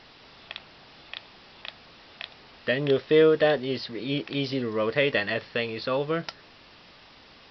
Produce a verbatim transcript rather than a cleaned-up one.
Then you feel that it's e easy to rotate and everything is over.